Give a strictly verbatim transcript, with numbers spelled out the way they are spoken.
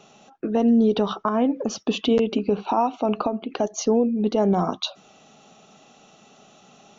Wenden jedoch ein, es bestehe die Gefahr von Komplikationen mit der Naht.